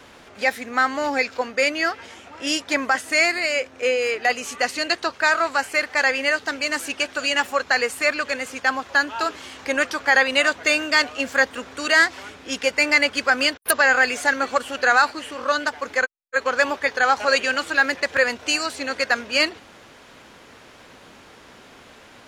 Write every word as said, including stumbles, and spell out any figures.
Ya firmamos el convenio y quien va a hacer eh, eh, la licitación de estos carros va a ser Carabineros también, así que esto viene a fortalecer lo que necesitamos tanto, que nuestros carabineros tengan infraestructura y que tengan equipamiento para realizar mejor su trabajo y sus rondas, porque recordemos que el trabajo de ellos no solamente es preventivo, sino que también